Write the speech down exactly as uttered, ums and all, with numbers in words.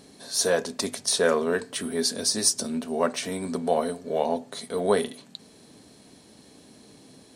said the ticket seller to his assistant, watching the boy walk away.